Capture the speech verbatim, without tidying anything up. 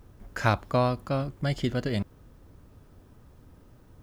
ครับก็ก็ไม่คิดว่าตัวเอง